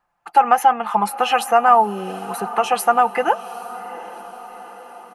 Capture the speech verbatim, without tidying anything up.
اكتر مثلا من خمستاشر سنة و16 سنة وكده.